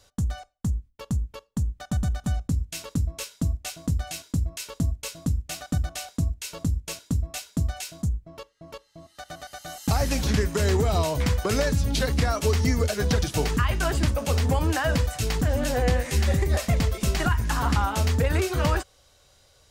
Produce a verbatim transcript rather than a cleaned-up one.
I think she did very well, but let's check out what you and the judges thought. I thought she was going to put the wrong note. She's like, ah, Billy Lewis.